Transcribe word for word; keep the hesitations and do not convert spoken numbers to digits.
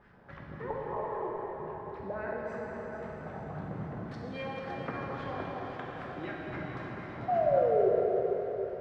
Nice. Yeah.